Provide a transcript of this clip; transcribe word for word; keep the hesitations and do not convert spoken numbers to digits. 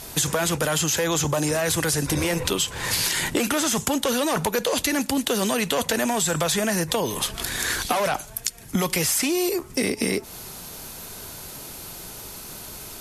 puedan superar sus egos, sus vanidades, sus resentimientos, incluso sus puntos de honor, porque todos tienen puntos de honor y todos tenemos observaciones de todos. Ahora, lo que sí... Eh, eh,